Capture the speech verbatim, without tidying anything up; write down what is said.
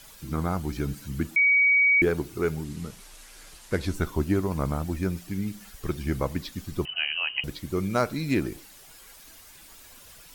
na náboženství, byť je, o které mluvíme. Takže se chodilo na náboženství, protože babičky si to, babičky to nařídili.